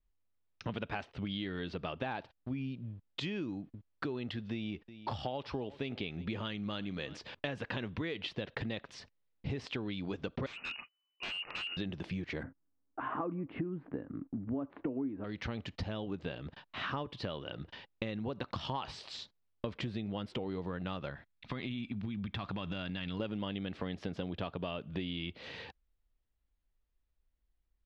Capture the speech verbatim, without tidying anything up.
over the past three years about that, we do go into the cultural thinking behind monuments as a kind of bridge that connects history with the present into the future. How do you choose them? What stories are you trying to tell with them? How to tell them? And what the costs of choosing one story over another? For, we, we talk about the nine eleven monument, for instance, and we talk about the